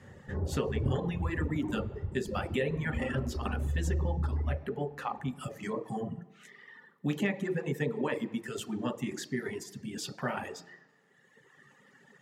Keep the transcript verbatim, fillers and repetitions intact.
So the only way to read them is by getting your hands on a physical, collectible copy of your own. We can't give anything away because we want the experience to be a surprise.